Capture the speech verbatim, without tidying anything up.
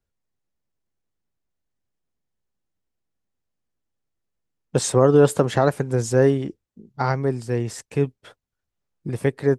بس برضه يا اسطى مش عارف انت ازاي عامل زي سكيب لفكرة